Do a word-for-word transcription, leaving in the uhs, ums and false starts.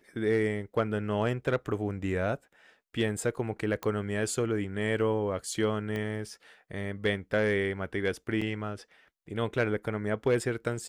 eh, cuando no entra a profundidad, piensa como que la economía es solo dinero, acciones, eh, venta de materias primas. Y no, claro, la economía puede ser tan